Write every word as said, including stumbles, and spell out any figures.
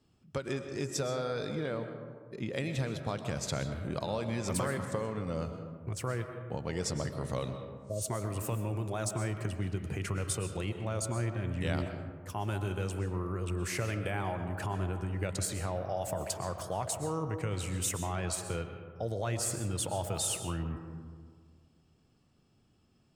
But it, it's, uh, you know, anytime is podcast time. All I need is That's a microphone right. and a... That's right. Well, I guess a microphone. Last night there was a fun moment last night because we did the Patreon episode late last night, and you yeah. commented as we were as we were shutting down. You commented that you got to see how off our our clocks were because you surmised that all the lights in this office room